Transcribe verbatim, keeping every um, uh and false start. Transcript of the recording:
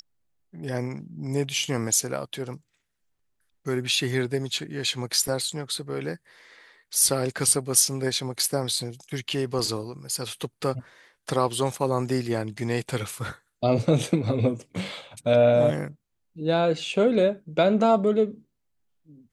Yani ne düşünüyorsun mesela, atıyorum böyle bir şehirde mi ç- yaşamak istersin, yoksa böyle sahil kasabasında yaşamak ister misin? Türkiye'yi baz alalım. Mesela tutup da Trabzon falan değil, yani güney tarafı. Anladım, anladım. Ee, Aynen. Ya şöyle, ben daha böyle